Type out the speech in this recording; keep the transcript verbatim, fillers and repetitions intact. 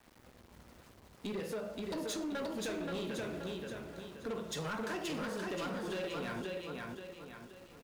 이래서 엄청난 부작용이 일어납니다. 그럼 정확하게 봤을 때만 부작용이 안